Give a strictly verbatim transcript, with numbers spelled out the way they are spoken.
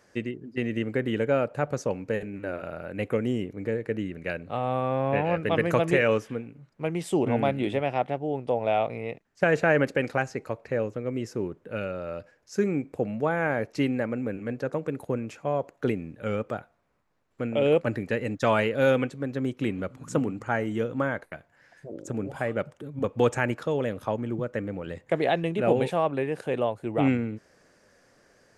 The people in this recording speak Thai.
จีนจีนดีๆมันก็ดีแล้วก็ถ้าผสมเป็นเอ่อเนโกรนีมันก็ก็ดีเหมือนกันอ๋อเออมันเป็นเป็นค็อกเทมันมีมันมีลมันมันมีสูตรของอืม มันอยู่ใช่ไหมครับถ้าพูดตรงๆแล้วอย่างนี้ใช่ใช่มันจะเป็นคลาสสิกค็อกเทลแล้วก็มีสูตรเอ่อซึ่งผมว่าจินน่ะมันเหมือนมันจะต้องเป็นคนชอบกลิ่นเอิร์บอ่ะมันเอิบมันถึงจะเอนจอยเออมันจะมันจะมีกลิ่นแบบพวกสมุนไพรเยอะมากอ่ะโอ้โหสมุนไพรแบบแบบโบทานิคอลอะไรของเขาไม่รู้ว่าเต็มไปหมดเลยกับอีกอันหนึงที่แล้วผมไม่ชอบเลยที่เคยลองคือรัม อืม